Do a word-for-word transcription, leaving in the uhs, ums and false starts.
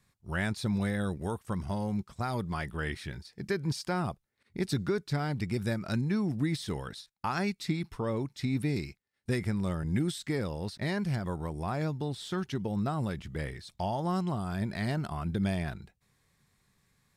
Ransomware, work from home, cloud migrations. It didn't stop. It's a good time to give them a new resource, I T Pro T V. They can learn new skills and have a reliable, searchable knowledge base, all online and on demand.